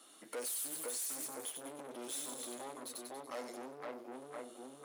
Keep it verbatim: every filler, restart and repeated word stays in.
Il passe sous, passe sous, deux cents, deux cents, deux cents,